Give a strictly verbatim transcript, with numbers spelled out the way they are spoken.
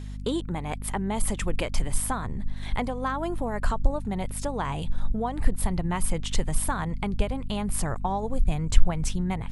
eight minutes a message would get to the sun, and allowing for a couple of minutes delay, one could send a message to the sun and get an answer all within twenty minutes.